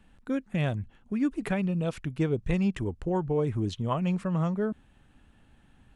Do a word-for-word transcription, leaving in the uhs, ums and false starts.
"Good man, will you be kind enough to give a penny to a poor boy who is yawning from hunger?"